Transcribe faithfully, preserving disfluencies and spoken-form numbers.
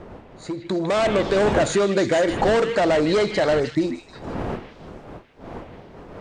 Si tu mano te da ocasión de caer, córtala y échala de ti.